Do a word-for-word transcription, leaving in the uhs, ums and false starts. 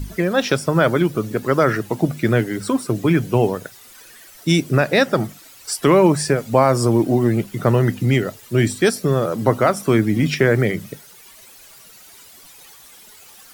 Так или иначе, основная валюта для продажи и покупки энергоресурсов были доллары. И на этом строился базовый уровень экономики мира. Ну, естественно, богатство и величие Америки.